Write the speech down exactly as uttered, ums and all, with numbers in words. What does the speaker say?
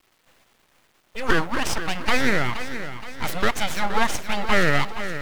You're a wrestling girl. As much as you're wrestling girl.